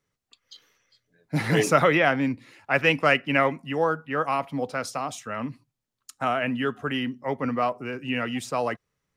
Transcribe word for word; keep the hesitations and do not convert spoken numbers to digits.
So, yeah, I mean, I think like, you know, your, your optimal testosterone, uh, and you're pretty open about the, you know, you saw like